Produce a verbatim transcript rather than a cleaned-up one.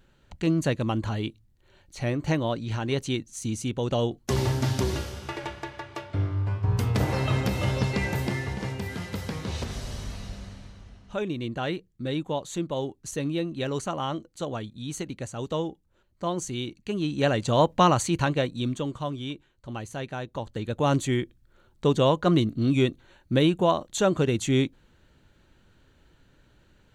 經濟嘅問題。請聽我以下呢一節時事報道。去年年底，美國宣布承認耶路撒冷作為以色列嘅首都，當時經已惹嚟咗巴勒斯坦嘅嚴重抗議同埋世界各地嘅關注。到咗今年五月，美國將佢哋駐